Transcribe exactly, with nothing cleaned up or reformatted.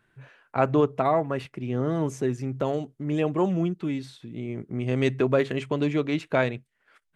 adotar umas crianças, então me lembrou muito isso e me remeteu bastante quando eu joguei Skyrim.